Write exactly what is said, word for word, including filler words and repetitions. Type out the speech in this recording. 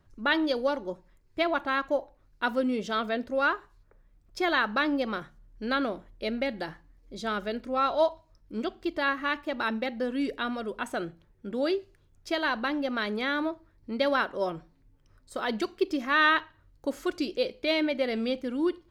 bange worgo pewata ko avenue Jean vingt-trois cela bange ma nano e bedda Jean vingt-trois o njokkita ha keɓa bedda rue Amadou Assane Ndoye cela bange ma ñaamo ndewa ɗon so a jokkiti ha ko foti e temedere métre uji